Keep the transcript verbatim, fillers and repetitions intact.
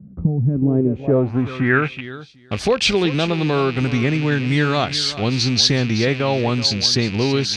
co-headlining shows this year. Unfortunately, none of them are going to be anywhere near us. One's in San Diego, one's in Saint Louis,